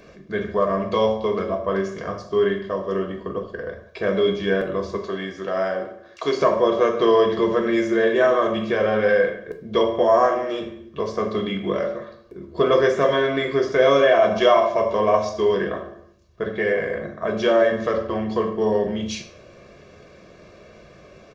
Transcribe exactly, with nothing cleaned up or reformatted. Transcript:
del quarantotto, della Palestina storica, ovvero di quello che, che ad oggi è lo Stato di Israele. Questo ha portato il governo israeliano a dichiarare dopo anni lo stato di guerra. Quello che sta avvenendo in queste ore ha già fatto la storia, perché ha già inferto un colpo micidiale